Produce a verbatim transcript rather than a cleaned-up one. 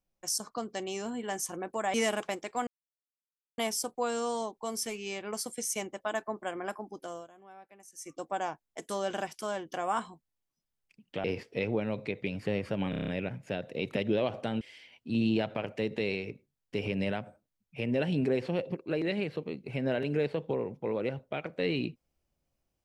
esos contenidos y lanzarme por ahí. Y de repente con eso puedo conseguir lo suficiente para comprarme la computadora nueva que necesito para eh, todo el resto del trabajo. Claro, es, es bueno que pienses de esa manera, o sea, te, te ayuda bastante y aparte te, te genera, generas ingresos. La idea es eso, pues, generar ingresos por, por varias partes y